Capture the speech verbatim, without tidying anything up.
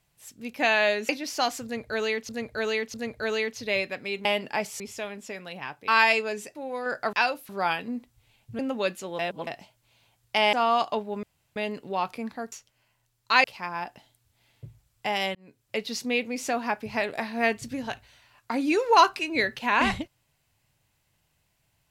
because I just saw something earlier, something earlier, something earlier today that made me, and I was so insanely happy. I was for a out run in the woods a little bit and saw a woman walking her I cat, and it just made me so happy. I had, I had to be like, "Are you walking your cat?"